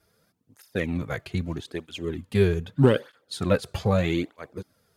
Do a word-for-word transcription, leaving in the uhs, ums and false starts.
thing that that keyboardist did was really good. Right. So let's play like the